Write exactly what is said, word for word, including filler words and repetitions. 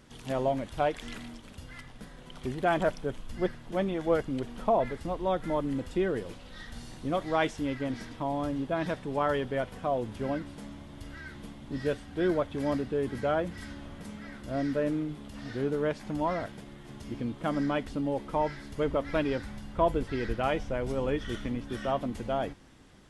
how long it takes. Because you don't have to, with, when you're working with cob, it's not like modern material. You're not racing against time, you don't have to worry about cold joints. You just do what you want to do today and then do the rest tomorrow. You can come and make some more cobs. We've got plenty of cobbers here today, so we'll easily finish this oven today.